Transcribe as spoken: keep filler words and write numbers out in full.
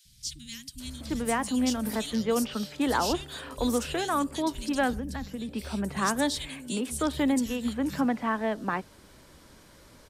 Bewertungen und Rezensionen schon viel aus. Umso schöner und positiver sind natürlich die Kommentare. Nicht so schön hingegen sind Kommentare meist